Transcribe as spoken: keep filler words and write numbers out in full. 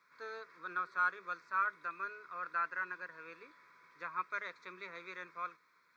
नवसारी, वलसाड, दमन और दादरा नगर हवेली, जहां पर एक्सट्रीमली हैवी रेनफॉल